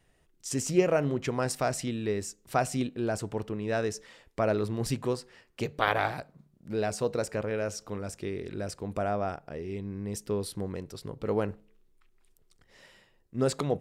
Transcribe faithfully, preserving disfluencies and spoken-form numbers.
se cierran mucho más fáciles, fácil las oportunidades para los músicos que para las otras carreras con las que las comparaba en estos momentos, ¿no? Pero bueno, no es como